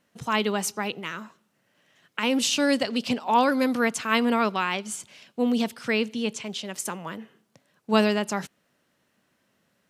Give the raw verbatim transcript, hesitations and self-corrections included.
apply to us right now. I am sure that we can all remember a time in our lives when we have craved the attention of someone, whether that's our